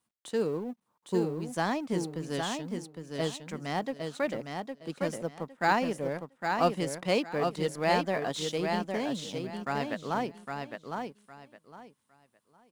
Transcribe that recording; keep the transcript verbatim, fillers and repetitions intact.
two, who resigned his position as dramatic critic because the proprietor of his paper did rather a shady thing in private life.